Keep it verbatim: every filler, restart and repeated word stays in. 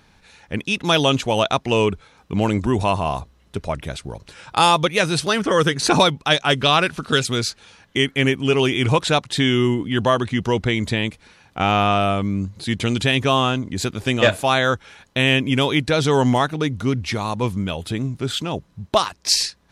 and eat my lunch while I upload the morning brouhaha to Podcast World. Uh, but yeah, this flamethrower thing. So I, I, I got it for Christmas, it, and it literally it hooks up to your barbecue propane tank. Um, so you turn the tank on, you set the thing yeah. on fire, and you know it does a remarkably good job of melting the snow. But